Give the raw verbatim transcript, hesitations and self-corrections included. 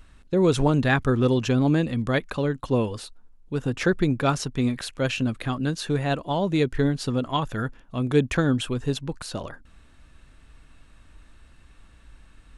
There was one dapper little gentleman in bright-colored clothes, with a chirping, gossiping expression of countenance, who had all the appearance of an author on good terms with his bookseller.